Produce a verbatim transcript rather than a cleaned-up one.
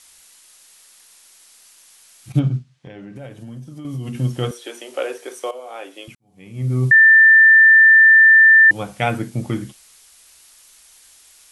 É verdade, muitos dos últimos que eu assisti assim parece que é só ai, gente morrendo, uma casa com coisa que